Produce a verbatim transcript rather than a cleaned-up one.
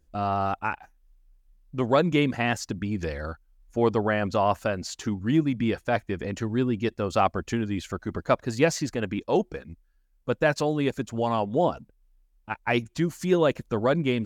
Uh, I, the run game has to be there for the Rams offense to really be effective and to really get those opportunities for Cooper Kupp. Because, yes, he's going to be open, but that's only if it's one-on-one. I, I do feel like if the run game